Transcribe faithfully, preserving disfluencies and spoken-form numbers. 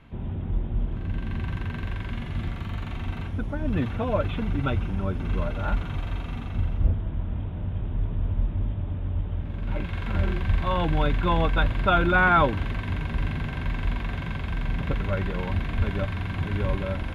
It's a brand new car, it shouldn't be making noises like that. Oh my god, that's so loud. I'll put the radio on. Maybe I'll, maybe I'll uh